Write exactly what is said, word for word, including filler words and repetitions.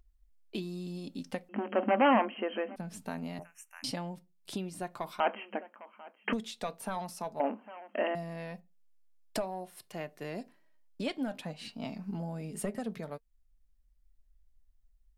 I, i tak poznawałam się, że jestem w stanie się w kimś zakochać, tak czuć to całą sobą. E, to wtedy jednocześnie mój zegar biologiczny